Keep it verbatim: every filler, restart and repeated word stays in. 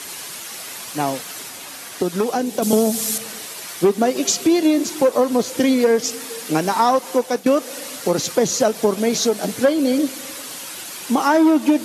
Now, tudluan ta mo, with my experience for almost three years, nga na-out ko kadyot for special formation and training, maayo gyud